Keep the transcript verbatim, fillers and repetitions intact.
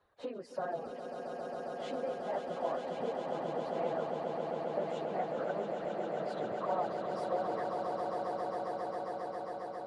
She was silent. She didn't have the heart to hit when he was down, though she had her own opinions to the cost of his life.